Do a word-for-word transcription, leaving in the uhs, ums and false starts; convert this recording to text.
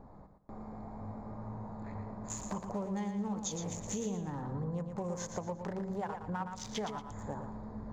Спокойной ночи, Афина. Мне было с тобой приятно общаться.